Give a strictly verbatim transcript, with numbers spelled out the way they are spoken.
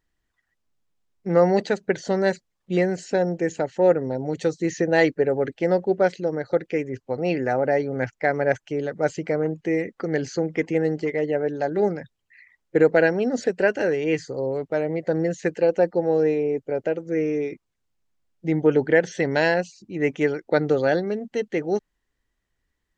No muchas personas piensan de esa forma. Muchos dicen, ay, pero ¿por qué no ocupas lo mejor que hay disponible? Ahora hay unas cámaras que la- básicamente con el zoom que tienen llega ya a ver la luna. Pero para mí no se trata de eso. Para mí también se trata como de tratar de, de involucrarse más y de que cuando realmente te gusta